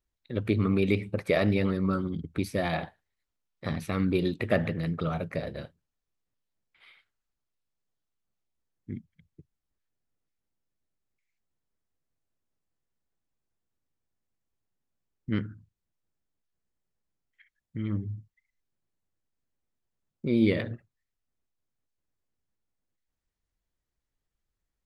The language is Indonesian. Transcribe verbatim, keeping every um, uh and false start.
Lebih memilih kerjaan yang memang bisa nah, sambil dekat dengan keluarga tuh. Hmm. Hmm. Iya.